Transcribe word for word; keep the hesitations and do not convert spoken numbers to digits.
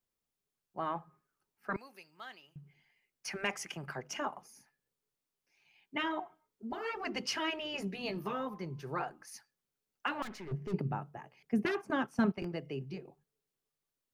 Well, for moving money to Mexican cartels. Now, why would the Chinese be involved in drugs? I want you to think about that, because that's not something that they do.